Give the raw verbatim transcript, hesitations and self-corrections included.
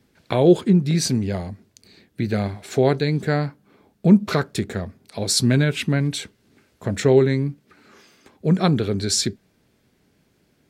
auch in diesem Jahr wieder Vordenker und Praktiker aus Management, Controlling und anderen Disziplinen